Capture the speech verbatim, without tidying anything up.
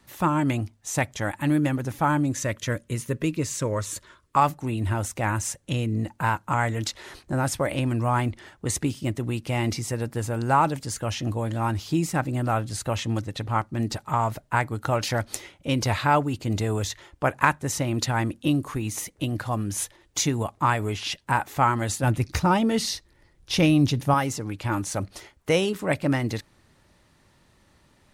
farming sector. And remember, the farming sector is the biggest source of greenhouse gas in uh, Ireland. And that's where Eamon Ryan was speaking at the weekend. He said that there's a lot of discussion going on. He's having a lot of discussion with the Department of Agriculture into how we can do it, but at the same time increase incomes to Irish uh, farmers. Now, the Climate Change Advisory Council, they've recommended